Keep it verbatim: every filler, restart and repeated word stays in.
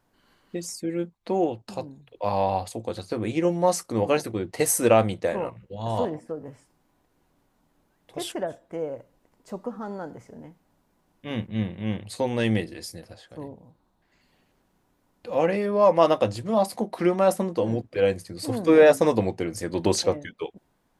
ですると、たうん。ああ、そっか、例えばイーロン・マスクの分かりやすいところでテスラみたいなのそうそうでは、すそうです。テスラ確かって直販なんですよね。に。うんうんうん。そんなイメージですね、確かに。そあれは、まあなんか自分はあそこ車屋さんだとはう。うん。思ってないんですけど、ソフトウェアうんうん。屋さんだと思ってるんですけど、どっちかってえいうと。